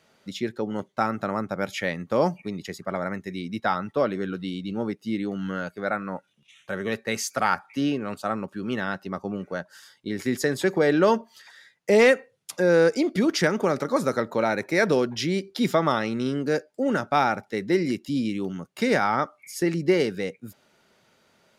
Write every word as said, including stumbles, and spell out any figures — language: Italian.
di circa un ottanta novanta per cento, quindi cioè, si parla veramente di, di tanto a livello di, di nuovi Ethereum che verranno tra virgolette estratti, non saranno più minati, ma comunque il, il senso è quello. E eh, in più c'è anche un'altra cosa da calcolare, che ad oggi chi fa mining una parte degli Ethereum che ha se li deve